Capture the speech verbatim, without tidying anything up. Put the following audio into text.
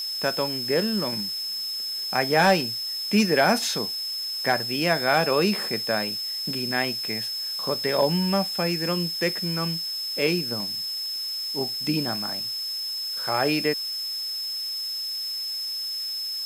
τα των γέλλων. Αγιάι, τι δράσω, καρδία γάρ όιχετάι, γυναίκες, χωτε όμμα φαϊδρον τέκνον έιδον, ουκ δύναμαι, χάιρε